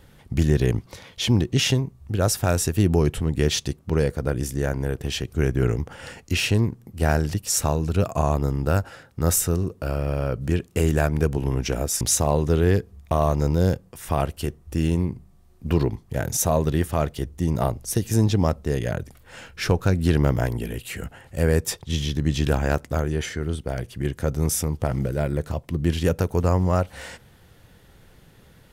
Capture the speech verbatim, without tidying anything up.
bilirim. Şimdi işin biraz felsefi boyutunu geçtik. Buraya kadar izleyenlere teşekkür ediyorum. İşin geldik saldırı anında nasıl e, bir eylemde bulunacağız? Saldırı anını fark ettiğin durum, yani saldırıyı fark ettiğin an. sekizinci maddeye geldik. Şoka girmemen gerekiyor. Evet, cicili bicili hayatlar yaşıyoruz. Belki bir kadınsın, pembelerle kaplı bir yatak odan var.